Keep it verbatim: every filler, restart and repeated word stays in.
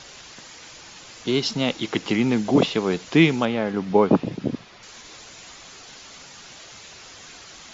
Песня Екатерины Гусевой «Ты моя любовь».